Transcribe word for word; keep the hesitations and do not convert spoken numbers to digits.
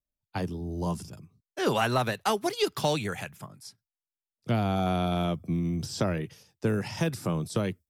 I love them. Oh, I love it. Oh, what do you call your headphones? Uh, sorry, they're headphones. So I